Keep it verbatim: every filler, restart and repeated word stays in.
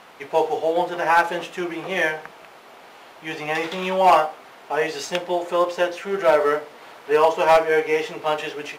You poke a hole into the half inch tubing here, using anything you want. I use a simple Phillips head screwdriver. They also have irrigation punches which you